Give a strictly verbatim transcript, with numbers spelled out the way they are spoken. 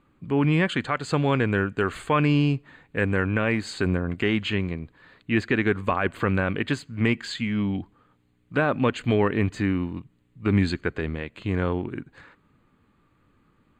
But when you actually talk to someone and they're they're funny and they're nice and they're engaging and you just get a good vibe from them, it just makes you that much more into the music that they make, you know.